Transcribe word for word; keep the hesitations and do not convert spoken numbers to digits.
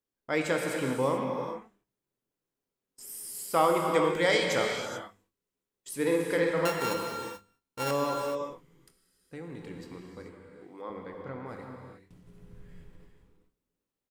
Aici să schimbăm. Sau ne putem opri aici. Și să vedem care e treaba acolo. Uh, dar unde trebuie să mă duc? Mamă, dar e prea mare.